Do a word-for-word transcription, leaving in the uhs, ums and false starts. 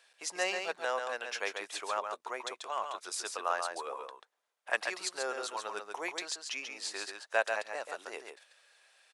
His name had now penetrated throughout the greater part of the civilized world, and he was known as one of the greatest geniuses that had ever lived.